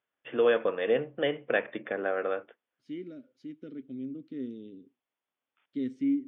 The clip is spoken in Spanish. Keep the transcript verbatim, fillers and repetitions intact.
Sí lo voy a poner en, en práctica, la verdad. Sí, la, sí, te recomiendo que, que sí,